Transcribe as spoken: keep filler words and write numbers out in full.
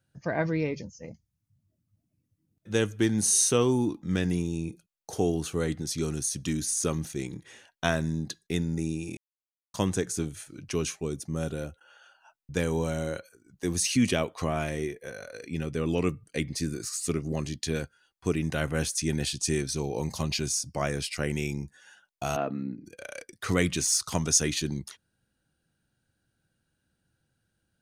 for every agency. There have been so many calls for agency owners to do something. And in the context of George Floyd's murder, there were there was huge outcry. Uh, you know, there were a lot of agencies that sort of wanted to put in diversity initiatives or unconscious bias training, um, uh, courageous conversation.